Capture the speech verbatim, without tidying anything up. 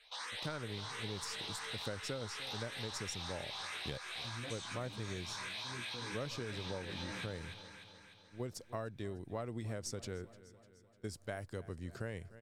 economy, and it's, it affects us, and that makes us involved. Yeah. But my thing is, Russia is involved with Ukraine. What's our deal? Why do we have such a this backup of Ukraine?